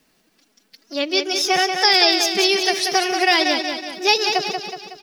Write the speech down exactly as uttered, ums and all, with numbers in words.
Я бедный сирота из приюта в Штормграде. Дяденька